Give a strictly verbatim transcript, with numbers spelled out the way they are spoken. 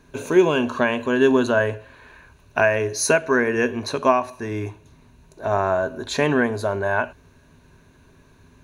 The Freeland crank, what I did was I I separated it and took off the uh, the chain rings on that.